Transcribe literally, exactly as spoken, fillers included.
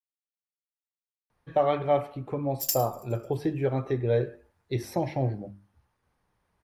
Le paragraphe qui commence par « La procédure intégrée » est sans changement.